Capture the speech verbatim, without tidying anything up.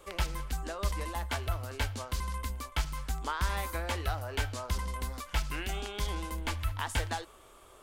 Love you like a lollipop, my girl lollipop. Mm, I said I'll